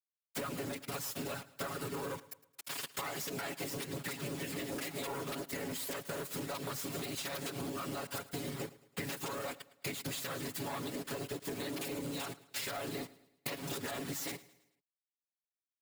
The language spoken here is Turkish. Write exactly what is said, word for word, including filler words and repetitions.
Devam demek aslında daha da doğru. Paris'in merkezinde bu gündüz benim evim oradan tren üstler tarafından basılı ve içeride bulunanlar katledildi. Hedef olarak geçmiş Hazreti Muhammed'in karikatürlerinin yayınlayan Charlie Hebdo dergisi